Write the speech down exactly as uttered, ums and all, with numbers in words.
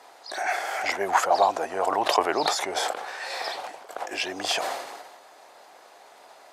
Je vais vous faire voir d'ailleurs l'autre vélo parce que j'ai mis